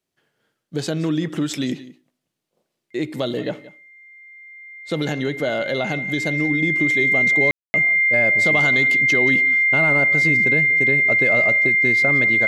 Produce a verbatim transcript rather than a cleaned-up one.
Hvis han nu lige pludselig ikke var lækker, så ville han jo ikke være, eller han, hvis han nu lige pludselig ikke var en score, ja, så var han ikke Joey. Nej, nej, nej, præcis, det er det, det er det. Og det, og det, det er samme med, at de